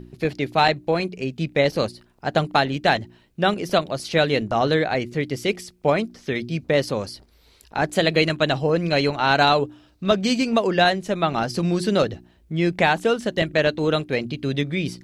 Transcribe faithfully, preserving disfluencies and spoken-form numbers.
fifty-five point eight zero pesos at ang palitan ng isang Australian dollar ay thirty-six point three zero pesos. At sa lagay ng panahon ngayong araw, magiging maulan sa mga sumusunod. Newcastle sa temperaturang twenty-two degrees,